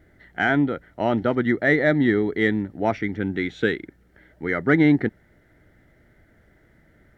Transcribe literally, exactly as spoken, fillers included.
and on W A M U in Washington, D C We are bringing...